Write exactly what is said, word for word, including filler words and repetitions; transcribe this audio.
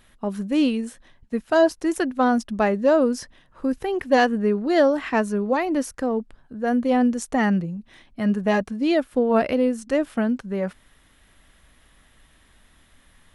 Of these, the first is advanced by those who think that the will has a wider scope than the understanding, and that therefore it is different therefore